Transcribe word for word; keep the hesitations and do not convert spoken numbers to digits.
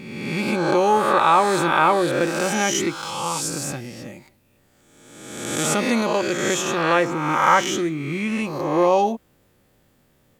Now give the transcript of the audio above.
We can go for hours and hours, but it doesn't actually cost us anything. There's something about the Christian life when we actually really grow